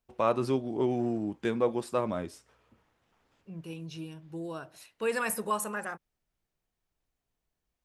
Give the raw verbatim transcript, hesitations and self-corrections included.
ensopadas eu, eu tendo a gostar mais. Entendi. Boa. Pois é, mas tu gosta mais da